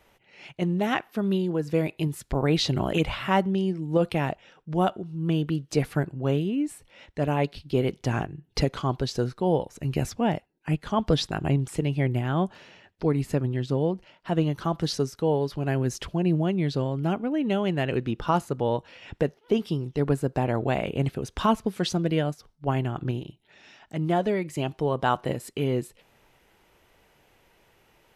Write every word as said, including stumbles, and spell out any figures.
And that for me was very inspirational. It had me look at what may be different ways that I could get it done to accomplish those goals. And guess what? I accomplished them. I'm sitting here now, forty-seven years old, having accomplished those goals when I was twenty-one years old, not really knowing that it would be possible, but thinking there was a better way. And if it was possible for somebody else, why not me? Another example about this is